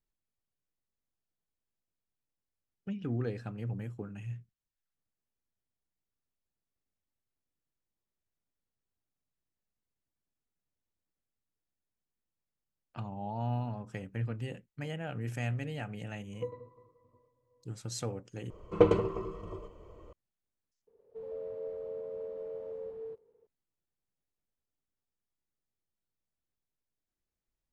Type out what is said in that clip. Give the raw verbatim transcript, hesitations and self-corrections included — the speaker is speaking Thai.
ไม่รู้เลยคำนี้ผมไม่คุ้นนะฮะอ๋อโอเคเป็นคนที่ไม่อยากมีแฟนไม่ได้อยากมีอะไรอย่างนี้อยู่โสดๆเลย